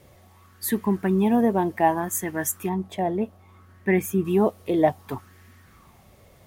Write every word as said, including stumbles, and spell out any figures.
Su compañero de bancada Sebastián Chale presidió el acto.